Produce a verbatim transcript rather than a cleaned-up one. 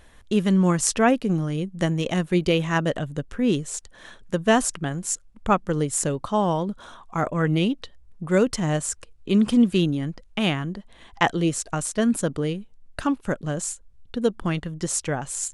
Even more strikingly than the everyday habit of the priest, the vestments, properly so called, are ornate, grotesque, inconvenient, and, at least ostensibly, comfortless to the point of distress.